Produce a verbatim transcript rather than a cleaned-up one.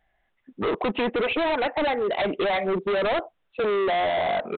كنت بتروحيها مثلا يعني زيارات في